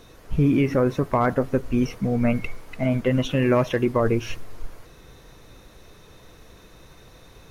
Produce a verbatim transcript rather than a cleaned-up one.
He is also part of the Peace Movement and international law study bodies.